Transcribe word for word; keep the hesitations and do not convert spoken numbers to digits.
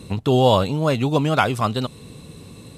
多，因为如果没有打预防针的